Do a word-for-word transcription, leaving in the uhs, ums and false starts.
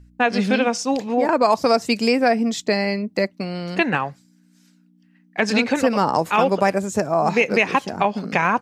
Also ich mhm. würde was so... Wo ja, aber auch sowas wie Gläser hinstellen, Decken. Genau. Also die können Zimmer auch, aufbauen, wobei das ist ja auch... Wer, wer hat ja. auch einen Garten